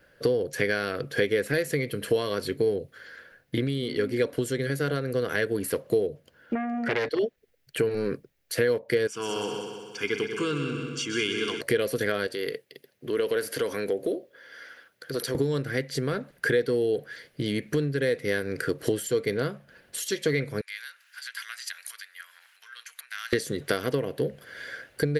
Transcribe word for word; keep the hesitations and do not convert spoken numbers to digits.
또 제가 되게 사회성이 좀 좋아 가지고 이미 여기가 보수적인 회사라는 건 알고 있었고, 그래도 좀 제 업계에서 되게 높은 지위에 있는 업계라서 제가 이제 노력을 해서 들어간 거고, 그래서 적응은 다 했지만 그래도 이 윗분들에 대한 그 보수적이나 수직적인 관계는 사실 달라지지 않거든요. 물론 조금 나아질 수는 있다 하더라도. 근데